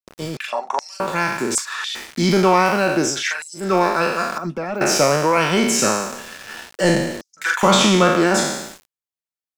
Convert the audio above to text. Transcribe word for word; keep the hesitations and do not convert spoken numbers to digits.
income, grow my practice, even though I haven't had business training, even though I, I, I'm bad at selling or I hate selling. And the question you might be asking,